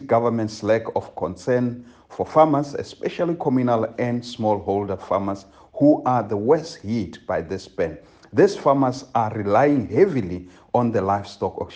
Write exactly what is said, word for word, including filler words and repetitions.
government's lack of concern for farmers, especially communal and smallholder farmers, who are the worst hit by this ban. These farmers are relying heavily on the livestock auction.